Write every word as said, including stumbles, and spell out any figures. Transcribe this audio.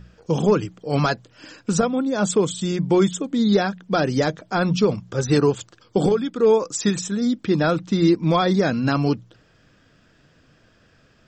غالب آمد. زمانی اساسی با حساب یک بر یک انجام پذیرفت. غالب را سلسله پنالتی معین نمود.